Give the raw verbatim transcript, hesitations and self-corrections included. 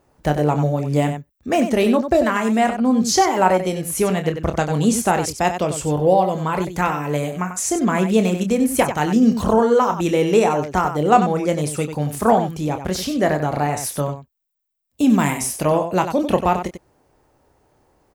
della moglie. Mentre in Oppenheimer non c'è la redenzione del protagonista rispetto al suo ruolo maritale, ma semmai viene evidenziata l'incrollabile lealtà della moglie nei suoi confronti, a prescindere dal resto. In Maestro, la controparte